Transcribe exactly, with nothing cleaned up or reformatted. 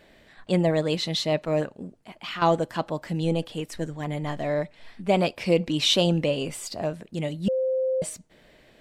in the relationship or how the couple communicates with one another, then it could be shame-based of, you know, you